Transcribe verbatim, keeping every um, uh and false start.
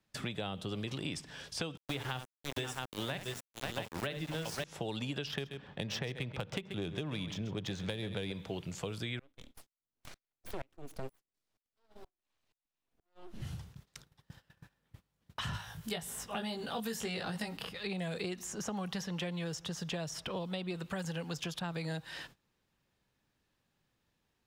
with regard to the Middle East. So we have this lack of readiness for leadership and shaping particularly the region, which is very, very important for the Europeans. Yes, I mean, obviously, I think, you know, it's somewhat disingenuous to suggest, or maybe the president was just having a